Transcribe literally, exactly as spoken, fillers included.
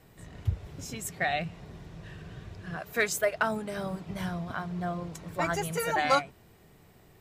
She's cray. Uh, first, like, oh no, no, um, no vlogging today. I just didn't today. look